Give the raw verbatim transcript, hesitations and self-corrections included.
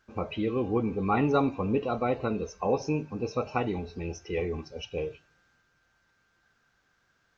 Papiere wurden gemeinsam von Mitarbeitern des Außen- und des Verteidigungsministeriums erstellt.